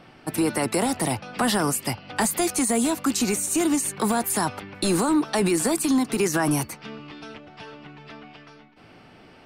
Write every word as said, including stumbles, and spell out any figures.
Ответы оператора, пожалуйста, оставьте заявку через сервис WhatsApp, и вам обязательно перезвонят.